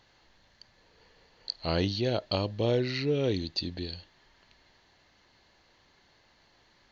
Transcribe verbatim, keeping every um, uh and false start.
а я обожаю тебя